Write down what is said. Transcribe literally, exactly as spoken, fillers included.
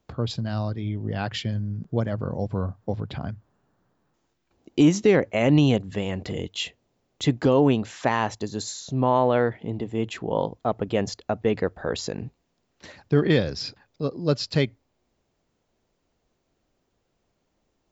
personality, reaction, whatever over over time. Is there any advantage to going fast as a smaller individual up against a bigger person? There is. L- let's take